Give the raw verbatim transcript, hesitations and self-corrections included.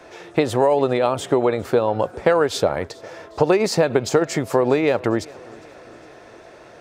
his role in the Oscar-winning film Parasite. Police had been searching for Lee after